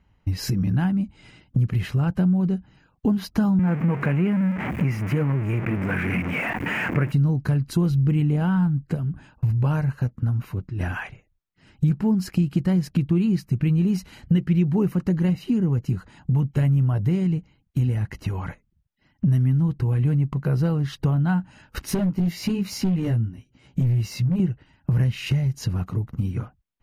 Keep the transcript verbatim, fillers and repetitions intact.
с именами, не пришла та мода, он встал на одно колено и сделал ей предложение. Протянул кольцо с бриллиантом в бархатном футляре. Японские и китайские туристы принялись наперебой фотографировать их, будто они модели или актеры. На минуту Алене показалось, что она в центре всей вселенной, и весь мир вращается вокруг нее.